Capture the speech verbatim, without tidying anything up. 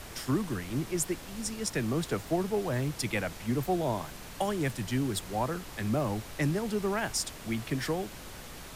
TruGreen is the easiest and most affordable way to get a beautiful lawn. All you have to do is water and mow, and they'll do the rest. Weed control,